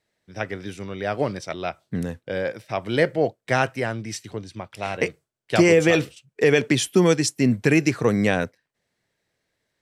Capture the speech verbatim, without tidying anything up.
δεν θα κερδίζουν όλοι οι αγώνες, αλλά ναι. ε, θα βλέπω κάτι αντίστοιχο της McLaren. Ε, και ευελ, ευελπιστούμε ότι στην τρίτη χρονιά